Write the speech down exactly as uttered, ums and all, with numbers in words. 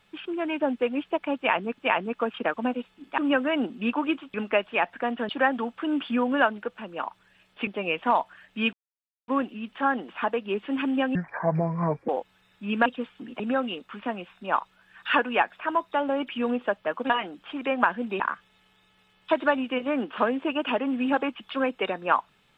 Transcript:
십 년의 전쟁을 시작하지 않을지 않을 것이라고 말했습니다. 대통령은 미국이 지금까지 아프간 전술한 높은 비용을 언급하며 전쟁에서 미국은 이천사백육십일 명이 사망하고 이만했습니다. 네 명이 부상했으며 하루 약 삼억 달러의 비용을 썼다고 한 칠백사십사 명. 하지만 이제는 전 세계 다른 위협에 집중할 때라며